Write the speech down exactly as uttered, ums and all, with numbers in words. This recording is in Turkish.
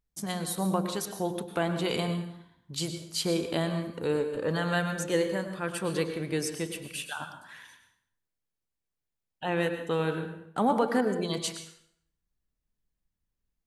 en son bakacağız. Koltuk bence en cid şey en e, önem vermemiz gereken parça olacak gibi gözüküyor çünkü şu an. Evet doğru. Ama bakarız yine çık.